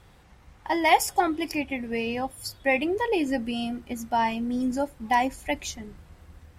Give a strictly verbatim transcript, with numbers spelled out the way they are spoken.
A less complicated way of spreading the laser beam is by means of diffraction.